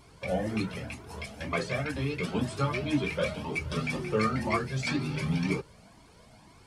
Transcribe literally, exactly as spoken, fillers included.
all weekend. And by Saturday, the Woodstock Music Festival was the third largest city in New York.